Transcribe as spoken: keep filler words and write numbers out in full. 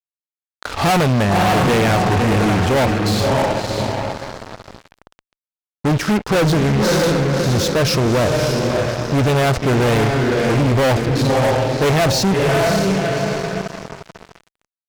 Common man the day after he leaves office. We treat presidents in a special way, even after they leave office. They have secrets.